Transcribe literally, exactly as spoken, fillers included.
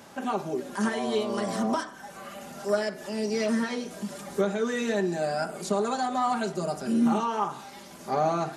hay marxaba waa hay waxa weeyaan soo labada ma wax is dooratay ha ha